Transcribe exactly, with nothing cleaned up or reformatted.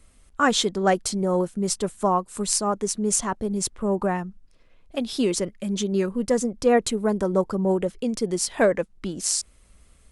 I should like to know if Mister Fogg foresaw this mishap in his program. And here's an engineer who doesn't dare to run the locomotive into this herd of beasts.